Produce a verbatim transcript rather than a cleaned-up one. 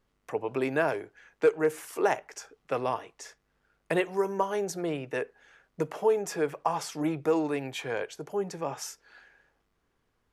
Probably no, that reflect the light. And it reminds me that the point of us rebuilding church, the point of us